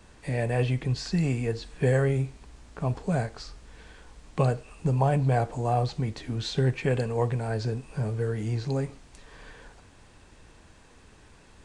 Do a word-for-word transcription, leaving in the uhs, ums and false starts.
And as you can see, it's very complex, but the mind map allows me to search it and organize it uh, very easily.